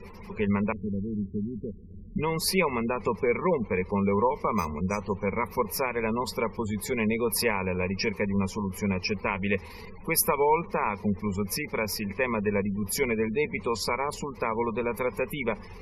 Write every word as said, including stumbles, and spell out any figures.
che il mandato da voi ricevuto non sia un mandato per rompere con l'Europa, ma un mandato per rafforzare la nostra posizione negoziale alla ricerca di una soluzione accettabile. Questa volta, ha concluso Tsipras, il tema della riduzione del debito sarà sul tavolo della trattativa.